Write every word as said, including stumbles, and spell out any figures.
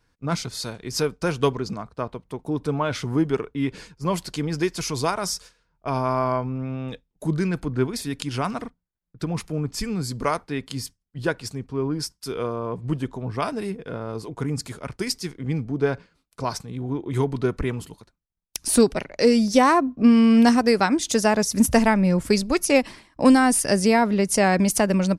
наше все. І це теж добрий знак. Та? Тобто, коли ти маєш вибір. І, знову ж таки, мені здається, що зараз, а, куди не подивись, в який жанр, ти можеш повноцінно зібрати якийсь якісний плейлист а, в будь-якому жанрі а, з українських артистів, і він буде класний, його буде приємно слухати. Супер. Я м, нагадую вам, що зараз в Інстаграмі і у Фейсбуці у нас з'являться місця, де можна